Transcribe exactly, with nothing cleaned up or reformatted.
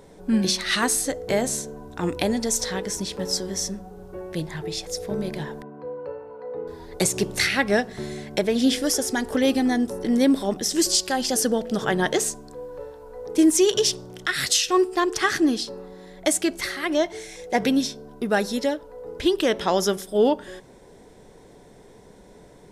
Hm. Ich hasse es, am Ende des Tages nicht mehr zu wissen, wen habe ich jetzt vor mir gehabt. Es gibt Tage, wenn ich nicht wüsste, dass mein Kollege dann im Nebenraum ist, wüsste ich gar nicht, dass überhaupt noch einer ist. Den sehe ich acht Stunden am Tag nicht. Es gibt Tage, da bin ich über jede Pinkelpause froh.